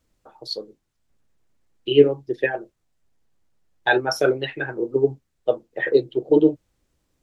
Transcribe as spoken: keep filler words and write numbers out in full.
حصل، ايه رد فعلك؟ هل مثلا احنا هنقول لهم طب إح- انتوا خدوا